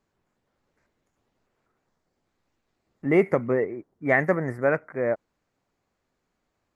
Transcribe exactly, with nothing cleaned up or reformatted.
ليه؟ طب يعني انت بالنسبه لك